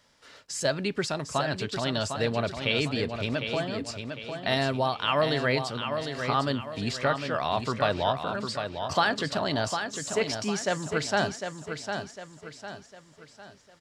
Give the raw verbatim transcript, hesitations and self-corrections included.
seventy percent of clients are telling us they want to pay via payment plans, and while hourly rates are the most common fee structure offered by law firms, clients are telling us sixty-seven percent.